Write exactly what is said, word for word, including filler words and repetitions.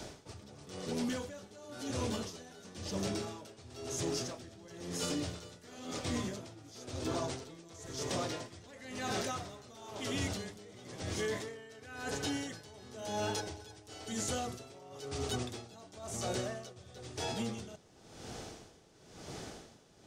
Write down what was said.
O meu Verdão virou manchete, jornal. Sou chapecoense, campeão estadual. E nossa história vai ganhar carnaval. E guerreiras de contar, pisando forte na passarela. Menina